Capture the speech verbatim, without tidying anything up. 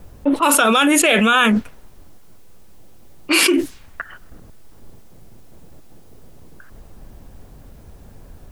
ความสามารถพิเศษมาก